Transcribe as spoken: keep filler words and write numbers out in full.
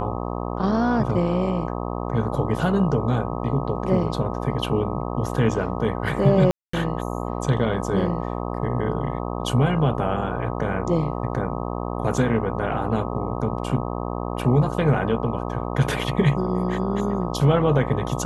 아, 그래서 네. 그래서 거기 사는 동안 이것도 어떻게 보면 네. 저한테 되게 좋은 노스텔지아인데 네. 제가 이제 네. 그 주말마다 약간 네. 약간 과제를 맨날 안 하고, 그러니까 조, 좋은 학생은 아니었던 것 같아요. 그러니까 되게 음. 주말마다 그냥 기차